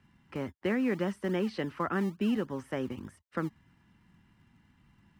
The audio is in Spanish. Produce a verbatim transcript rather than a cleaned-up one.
They're your destination for unbeatable savings. From